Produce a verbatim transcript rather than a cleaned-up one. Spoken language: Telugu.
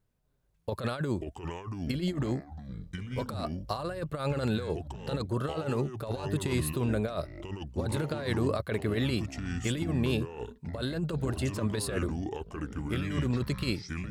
ఒకనాడు ఇలియుడు ఒక ఆలయ ప్రాంగణంలో తన గుర్రాలను కవాతు చేయిస్తుండగా వజ్రకాయుడు అక్కడికి వెళ్లి ఇలియుణ్ణి బల్లెంతో పొడిచి చంపేశాడు. ఇలియుడు మృతికి